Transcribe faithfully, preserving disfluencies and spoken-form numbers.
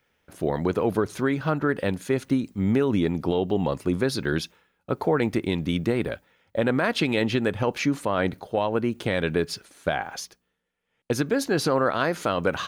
platform with over three hundred fifty million global monthly visitors, according to Indeed data, and a matching engine that helps you find quality candidates fast. As a business owner, I've found that